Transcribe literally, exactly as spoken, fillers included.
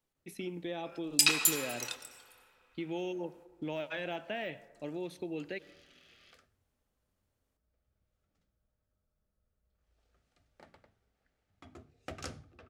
scene पे आप देख लो यार कि वो लॉयर आता है और वो उसको बोलता है